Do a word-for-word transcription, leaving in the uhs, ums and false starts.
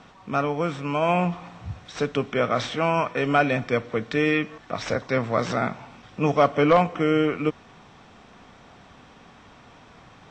Malheureusement, cette opération est mal interprétée par certains voisins. Nous rappelons que le